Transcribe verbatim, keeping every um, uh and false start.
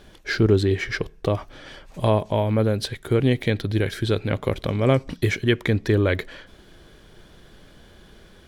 sörözés is ott a, a, a medencék környékén, direkt fizetni akartam vele, és egyébként tényleg